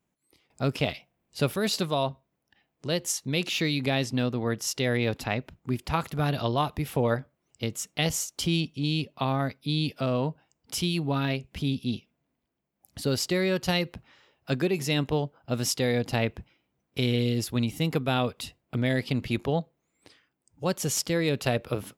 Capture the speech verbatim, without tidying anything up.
Okay, so first of all, let's make sure you guys know the word stereotype. We've talked about it a lot before. It's S T E R E O T Y P E. So a stereotype, a good example of a stereotype is when you think about American people. What's a stereotype of